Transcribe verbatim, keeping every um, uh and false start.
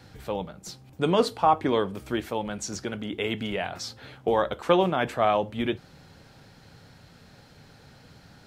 filaments. The most popular of the three filaments is going to be A B S, or acrylonitrile butadiene.